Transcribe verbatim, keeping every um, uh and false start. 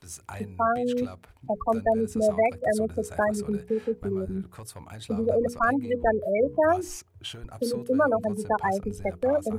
das ist ein Beachclub, er kommt dann nicht mehr weg, er muss jetzt rein in die Fotos leben. Kurz vorm Einschlafen. Dieser Elefant wird dann älter, was schön absurd immer noch an dieser alten Kette und